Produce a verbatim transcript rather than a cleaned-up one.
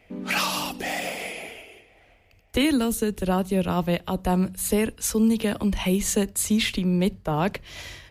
Rabe. Ihr hört Radio Rabe an diesem sehr sonnigen und heissen Dienstagmittag.